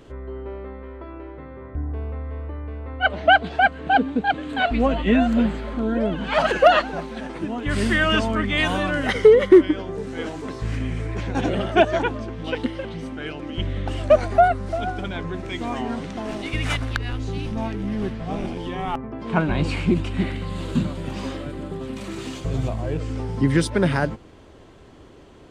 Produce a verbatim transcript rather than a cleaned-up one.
What is this crew? What Your fearless brigade leader. Fail, fail like, just fail me. I've done everything wrong. You're gonna get eval sheet? Not you, it's uh, yeah. Had an ice cream cake. In the ice? You've just been had.